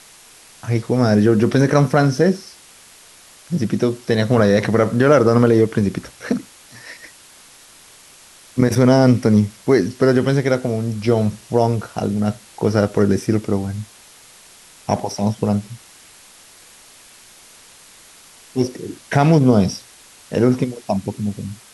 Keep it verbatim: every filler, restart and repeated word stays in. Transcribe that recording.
Ay, hijo de madre, yo, yo pensé que era un francés. Principito tenía como la idea de que fuera. Yo la verdad no me leí el Principito. Me suena a Anthony. Pues, pero yo pensé que era como un John Frank, alguna cosa por el estilo, pero bueno. Apostamos por Anthony. Pues que Camus no es. El último tampoco me suena.